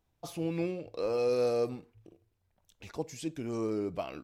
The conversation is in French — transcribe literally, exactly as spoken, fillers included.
son nom, euh, et quand tu sais que euh, ben,